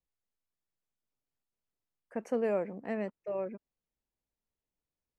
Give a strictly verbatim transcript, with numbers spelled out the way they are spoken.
Katılıyorum. Evet, doğru.